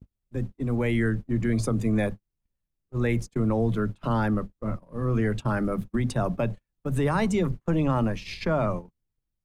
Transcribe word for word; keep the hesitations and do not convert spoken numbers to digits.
that in a way you're you're doing something that relates to an older time, or uh, earlier time of retail. But but the idea of putting on a show